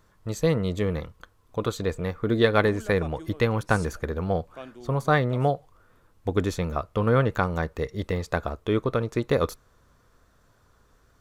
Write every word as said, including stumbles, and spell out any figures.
にせんにじゅうねん、今年ですね、古着屋ガレージセールも移転をしたんですけれども、その際にも僕自身がどのように考えて移転したかということについてお伝え